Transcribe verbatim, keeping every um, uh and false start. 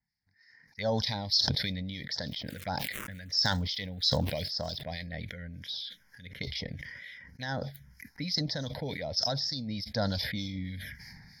The old house between the new extension at the back, and then sandwiched in also on both sides by a neighbour and, and a kitchen. Now, these internal courtyards, I've seen these done a few